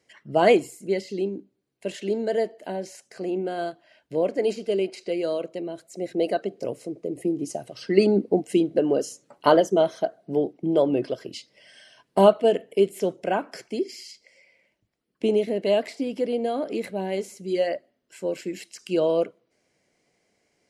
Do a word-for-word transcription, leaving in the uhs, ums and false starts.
weiss, wie schlimm verschlimmert als Klima geworden ist in den letzten Jahren, dann macht es mich mega betroffen. Und dann finde ich es einfach schlimm und finde, man muss alles machen, was noch möglich ist. Aber jetzt so praktisch bin ich eine Bergsteigerin an. Ich weiss, wie vor fünfzig Jahren